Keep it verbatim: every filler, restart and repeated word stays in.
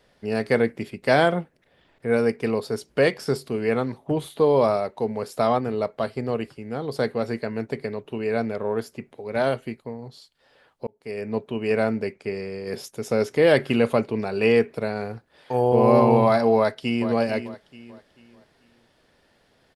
Tenía que rectificar. Era de que los specs estuvieran justo a como estaban en la página original, o sea que básicamente que no tuvieran errores tipográficos o que no tuvieran de que, este, ¿sabes qué? Aquí le falta una letra o, o, Oh, o aquí no hay, aquí,